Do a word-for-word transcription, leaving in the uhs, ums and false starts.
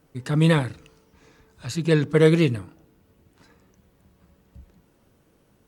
caminar. Así que el peregrino